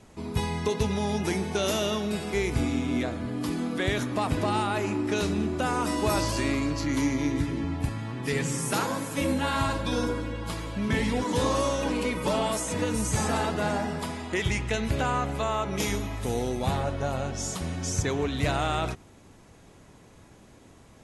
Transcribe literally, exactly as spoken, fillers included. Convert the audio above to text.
Todo mundo então queria ver papai cantar com a gente. Desafinado, meio rouco e voz cansada, ele cantava mil toadas, seu olhar